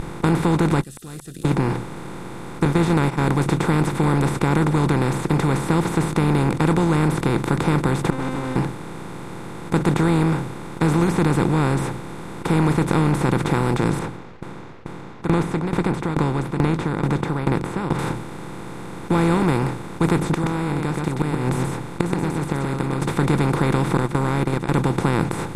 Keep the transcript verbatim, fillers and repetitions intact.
unfolded like a slice of Eden. The vision I had was to transform the scattered wilderness into a self-sustaining, edible landscape for campers to revel in. But the dream, as lucid as it was, came with its own set of challenges. The most significant struggle was the nature of the terrain itself. Wyoming, with its dry and gusty winds, isn't necessarily the most forgiving cradle for a variety of edible plants.